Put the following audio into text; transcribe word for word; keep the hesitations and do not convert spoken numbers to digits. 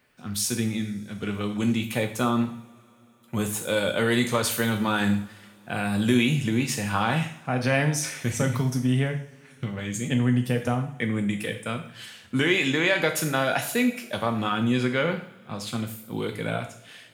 I'm sitting in a bit of a windy Cape Town with uh, a really close friend of mine, uh, Louis. Louis, say hi. Hi, James. So cool to be here. Amazing. In windy Cape Town. In windy Cape Town. Louis, Louis, I got to know, I think about nine years ago. I was trying to work it out.